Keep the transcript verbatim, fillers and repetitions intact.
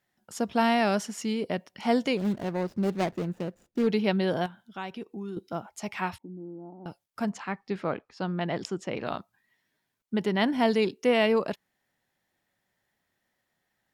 Så plejer jeg også at sige, at halvdelen af vores netværksindsats, det er jo det her med at række ud og tage kaffemøder og kontakte folk, som man altid taler om. Men den anden halvdel, det er jo at